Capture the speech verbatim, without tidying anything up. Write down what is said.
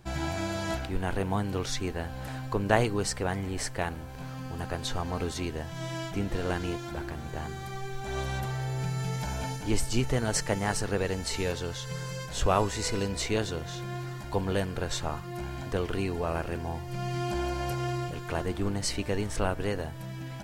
I una remor endolcida, com d'aigües que van lliscant, una cançó amorosida, dintre la nit va cantant. I es giten els canyars reverenciosos, suaus i silenciosos, com lent ressò del riu a la remor. El clar de lluna es fica dins la breda